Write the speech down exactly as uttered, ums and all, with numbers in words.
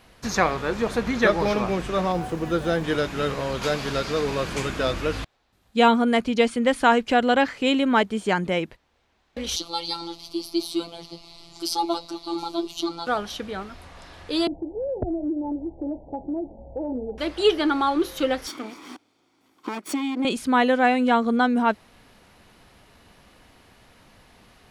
çağırdınız, yoxsa digər qonşular? Qonşular hamısı burada zəng elədilər, zəng elədilər, onlar sonra gəldilər. Yanğın nəticəsində sahibkarlara xeyli maddi ziyan dəyib. İşıqlar yanırdı, tez-tez sönürdü. Qısa vaxt qırılmadan dükanlar alışıb yanıb. Elə ki, bir dənə limonu çölə çıxartmaq olmuyor və bir dənə malımız çölə çıxır. Hadisə yerinə İsmaili rayon yanğından mühafizə